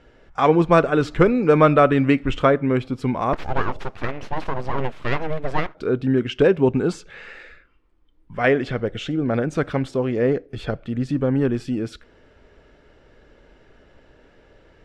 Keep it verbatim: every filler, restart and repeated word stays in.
Aber muss man halt alles können, wenn man da den Weg bestreiten möchte zum Arzt. Aber auch zur kleinen Schwester, das ist auch eine Frage, wie gesagt, die mir gestellt worden ist. Weil ich habe ja geschrieben in meiner Instagram-Story, ey, ich habe die Lizzie bei mir, Lizzie ist